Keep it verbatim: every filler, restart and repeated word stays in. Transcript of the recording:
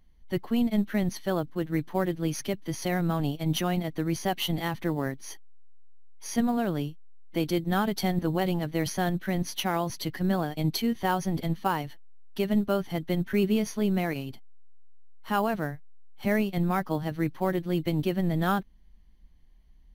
The Queen and Prince Philip would reportedly skip the ceremony and join at the reception afterwards. Similarly, they did not attend the wedding of their son Prince Charles to Camilla in two thousand five, given both had been previously married. However, Harry and Markle have reportedly been given the nod.